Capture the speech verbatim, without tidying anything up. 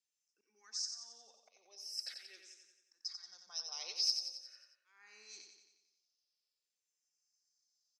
more so, it was kind of the time of my life. So I